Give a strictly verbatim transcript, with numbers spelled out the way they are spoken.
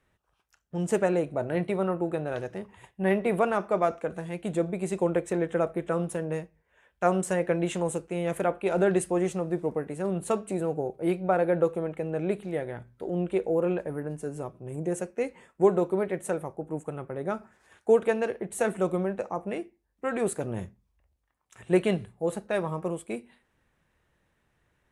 उनसे पहले एक बार नाइन्टी वन और टू के अंदर आ जाते हैं। नाइन्टी वन आपका बात करता है कि जब भी किसी कॉन्ट्रैक्ट से रिलेटेड आपकी टर्म्स एंड है टर्म्स हैं, कंडीशन हो सकती हैं, या फिर आपकी other disposition of the properties है, उन सब चीज़ों को एक बार अगर डॉक्यूमेंट के अंदर लिख लिया गया तो उनके ओरल एविडेंसेस आप नहीं दे सकते, वो डॉक्यूमेंट इटसेल्फ आपको प्रूव करना पड़ेगा। कोर्ट के अंदर इटसेल्फ डॉक्यूमेंट आपने प्रोड्यूस करना है, लेकिन हो सकता है वहाँ पर उसकी